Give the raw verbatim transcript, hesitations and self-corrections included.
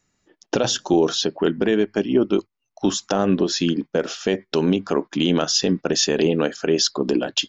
Trascorse quel breve periodo gustandosi il perfetto microclima sempre sereno e fresco della città.